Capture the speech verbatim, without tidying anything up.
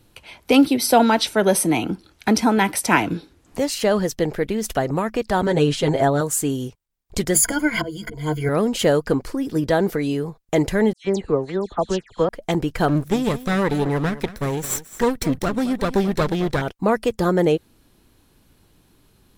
Thank you so much for listening. Until next time. This show has been produced by Market Domination, L L C. To discover how you can have your own show completely done for you and turn it into a real published book and become the authority in your marketplace, go to w w w dot market dominate.